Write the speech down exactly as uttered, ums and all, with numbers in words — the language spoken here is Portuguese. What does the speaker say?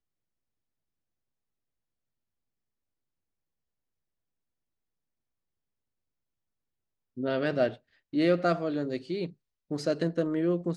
Não é verdade. E aí eu tava olhando aqui, com setenta mil eu